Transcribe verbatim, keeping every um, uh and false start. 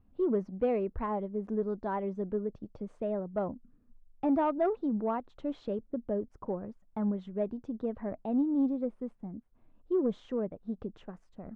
He was very proud of his little daughter's ability to sail a boat, and although he watched her shape the boat's course and was ready to give her any needed assistance, he was sure that he could trust her.